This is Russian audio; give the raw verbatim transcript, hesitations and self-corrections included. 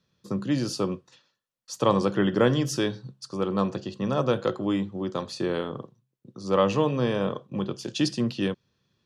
кризисом страны закрыли границы, сказали, нам таких не надо, как вы, вы там все зараженные, мы тут все чистенькие.